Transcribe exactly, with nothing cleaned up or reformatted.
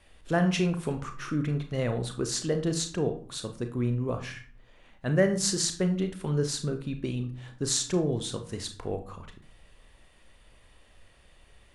flanging from protruding nails were slender stalks of the green rush, and then suspended from the smoky beam the stores of this poor cottage.